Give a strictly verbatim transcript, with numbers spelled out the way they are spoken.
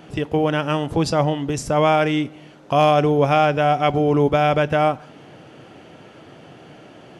يثقون أنفسهم بالسواري قالوا هذا أبو لبابة